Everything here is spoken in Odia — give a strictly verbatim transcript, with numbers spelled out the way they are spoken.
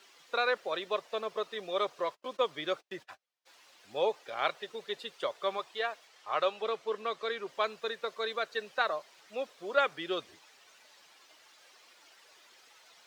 ମାତ୍ରାରେ ପରିବର୍ତ୍ତନ ପ୍ରତି ମୋର ପ୍ରକୃତ ବିରକ୍ତି ଥାଏ। ମୋ କାର୍ଟିକୁ କିଛି ଚକମକିଆ ଆଡ଼ମ୍ବରପୂର୍ଣ୍ଣ କରି ରୂପାନ୍ତରିତ କରିବା ଚିନ୍ତାର ମୁଁ ପୁରା ବିରୋଧୀ।